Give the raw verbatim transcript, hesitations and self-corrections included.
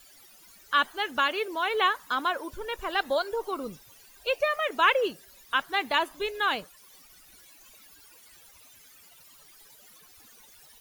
আপনার বাড়ির ময়লা আমার উঠোনে ফেলা বন্ধ করুন। এটা আমার বাড়ি, আপনার ডাস্টবিন নয়।